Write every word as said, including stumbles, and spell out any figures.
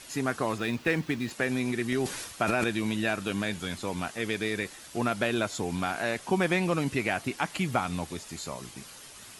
Sì, ma cosa? In tempi di spending review parlare di un miliardo e mezzo, insomma, è vedere una bella somma. Eh, come vengono impiegati? A chi vanno questi soldi?